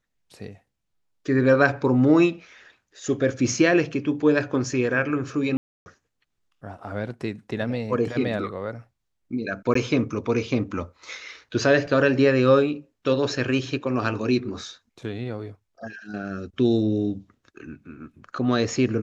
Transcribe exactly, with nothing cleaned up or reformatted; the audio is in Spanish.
Sí. que de verdad, por muy superficiales que tú puedas considerarlo, influyen. A, a ver, ti- tírame, Por tírame ejemplo, algo, a ver. mira, por ejemplo, por ejemplo, tú sabes que ahora el día de hoy todo se rige con los algoritmos. Sí, obvio. Ah, tú, ¿cómo decirlo?